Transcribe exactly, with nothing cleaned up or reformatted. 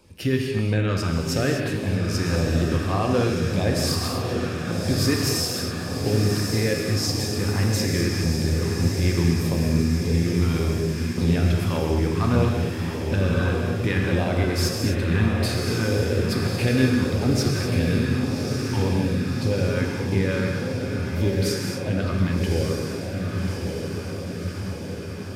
Kirchenmänner seiner Zeit, eine sehr liberale Geist besitzt, und er ist der Einzige in der Umgebung von der junge, brillante Frau Johanna, äh, der in der Lage ist, ihr Talent äh, zu erkennen und anzuerkennen, und äh, er wird eine Art Mentor.